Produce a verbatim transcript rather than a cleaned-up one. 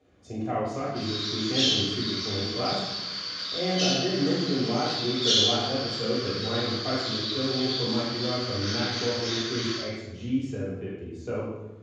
Team Kawasaki just squeaked into the Super twenty class. And I did mention last week, or the last episode, that Brandon Price was filling in for Mikey Rush on the Maxwell Industries X G seven fifty. So